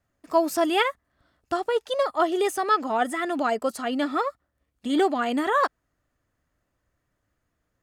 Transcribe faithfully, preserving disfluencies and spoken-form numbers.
कौसल्या, तपाईँ किन अहिलेसम्म घर जानुभएको छैन हँ? ढिलो भएन र?